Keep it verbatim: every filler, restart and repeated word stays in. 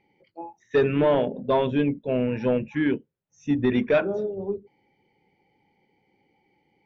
sainement dans une conjoncture si délicate?